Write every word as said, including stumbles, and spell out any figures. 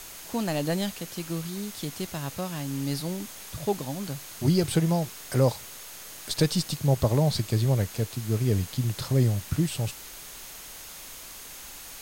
Du coup, on a la dernière catégorie qui était par rapport à une maison trop grande. Oui, absolument. Alors, statistiquement parlant, c'est quasiment la catégorie avec qui nous travaillons le plus. On